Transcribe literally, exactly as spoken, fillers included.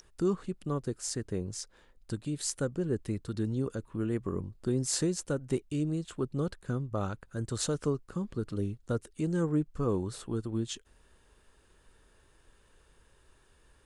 two hypnotic sittings to give stability to the new equilibrium, to insist that the image would not come back, and to settle completely that inner repose with which